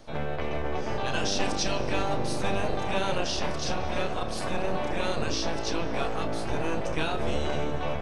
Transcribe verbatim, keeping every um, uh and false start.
Na Szewczaka abstynentka, na Szewczaka abstynentka, na Szewczaka abstynentka wi.